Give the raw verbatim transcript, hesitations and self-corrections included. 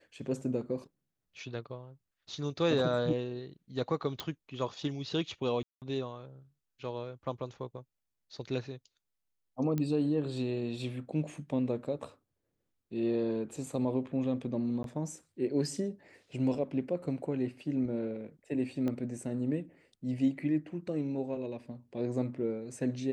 Je sais pas si t'es d'accord. Je suis d'accord, ouais. Sinon, toi, il y Après, a, il y a quoi comme truc, genre film ou série que tu pourrais regarder, euh, genre euh, plein plein de fois, quoi, sans te lasser? ah, moi déjà hier, j'ai j'ai vu Kung Fu Panda quatre. Et euh, tu sais, ça m'a replongé un peu dans mon enfance. Et aussi, je me rappelais pas comme quoi les films, euh, tu sais, les films un peu dessins animés, ils véhiculaient tout le temps une morale à la fin. Par exemple, euh, celle